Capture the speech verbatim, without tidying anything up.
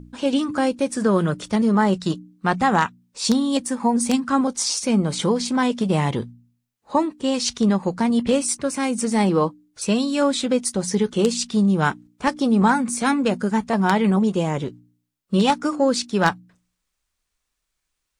辺臨海鉄道の北沼駅、または信越本線貨物支線の小島駅である。本形式の他にペーストサイズ材を専用種別とする形式には多岐に満さんびゃく型があるのみである。二役方式は